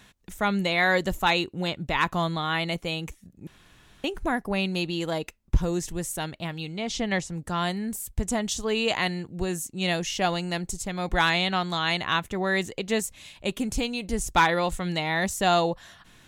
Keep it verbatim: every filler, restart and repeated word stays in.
from there, the fight went back online. I think, I think Mark Wayne maybe like posed with some ammunition or some guns potentially and was, you know, showing them to Tim O'Brien online afterwards. It just, it continued to spiral from there. So